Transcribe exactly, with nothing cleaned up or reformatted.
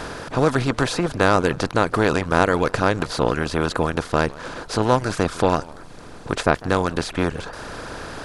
However, he perceived now that it did not greatly matter what kind of soldiers he was going to fight, so long as they fought, which fact no one disputed.